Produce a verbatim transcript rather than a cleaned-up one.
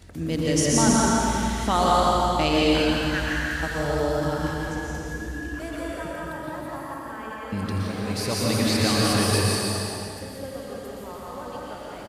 Mid this month, follow a couple self-negative stances.